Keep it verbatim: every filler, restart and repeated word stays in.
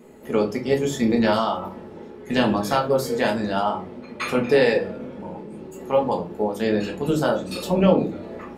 필요 어떻게 해줄 수 있느냐, 그냥 막 싼 걸 쓰지 않느냐, 절대 뭐 그런 건 없고, 저희는 이제 호주산 청룡